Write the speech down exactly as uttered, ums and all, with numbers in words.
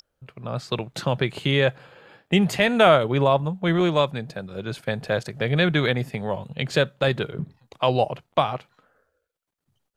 A nice little topic here. Nintendo, we love them. We really love Nintendo. They're just fantastic. They can never do anything wrong, except they do a lot. But